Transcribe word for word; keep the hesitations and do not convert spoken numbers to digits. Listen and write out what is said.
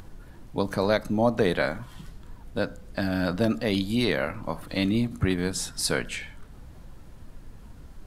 will collect more data that, uh, than a year of any previous search.